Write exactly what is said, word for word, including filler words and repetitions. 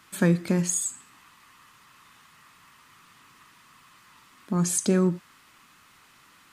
focus while still